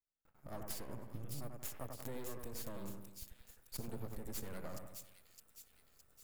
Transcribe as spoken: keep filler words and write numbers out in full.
Alltså, att, att det är någonting som, som du har kritiserat ganska